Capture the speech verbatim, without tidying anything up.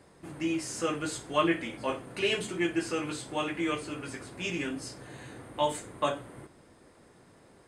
the service quality or claims to give the service quality or service experience of a